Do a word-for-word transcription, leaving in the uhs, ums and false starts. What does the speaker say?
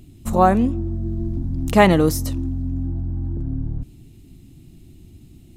Freuen? Keine Lust.